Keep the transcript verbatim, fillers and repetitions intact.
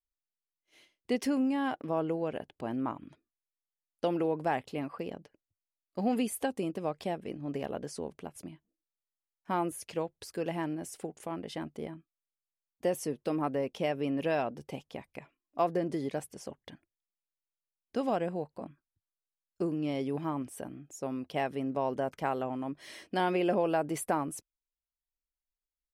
Det tunga var låret på en man. De låg verkligen sked. Och hon visste att det inte var Kevin hon delade sovplats med. Hans kropp skulle hennes fortfarande känt igen. Dessutom hade Kevin röd täckjacka, av den dyraste sorten. Då var det Håkon. Unge Johansen, som Kevin valde att kalla honom när han ville hålla distans.